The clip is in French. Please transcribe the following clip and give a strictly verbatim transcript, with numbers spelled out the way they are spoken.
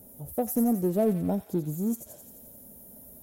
Alors forcément, déjà, une marque qui existe,